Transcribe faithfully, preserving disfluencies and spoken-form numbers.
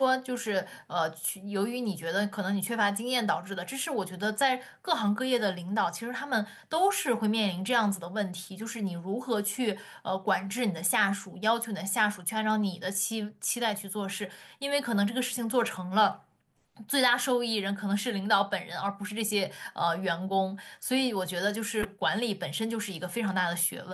说就是呃，去由于你觉得可能你缺乏经验导致的，这是我觉得在各行各业的领导，其实他们都是会面临这样子的问题，就是你如何去呃管制你的下属，要求你的下属去按照你的期期待去做事，因为可能这个事情做成了。最大受益人可能是领导本人，而不是这些呃员工，所以我觉得就是管理本身就是一个非常大的学问。